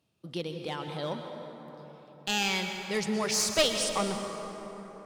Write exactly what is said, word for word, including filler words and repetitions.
getting downhill, and there's more space on the